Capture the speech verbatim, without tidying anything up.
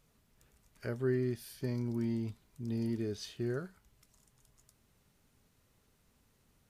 Everything we need is here.